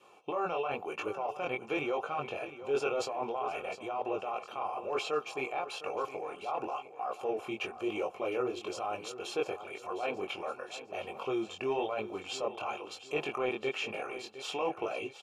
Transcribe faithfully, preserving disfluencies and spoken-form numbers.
Learn a language with authentic video content. Visit us online at Yabla dot com or search the App Store for Yabla. Our full-featured video player is designed specifically for language learners and includes dual language subtitles, integrated dictionaries, slow play,